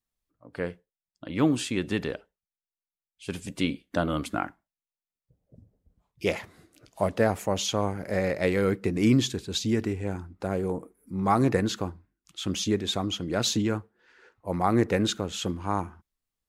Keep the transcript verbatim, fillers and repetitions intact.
Okay? Når Jon siger det der, så er det fordi, der er noget om snak. Ja, og derfor så er jeg jo ikke den eneste, der siger det her. Der er jo mange danskere, som siger det samme, som jeg siger, og mange danskere, som har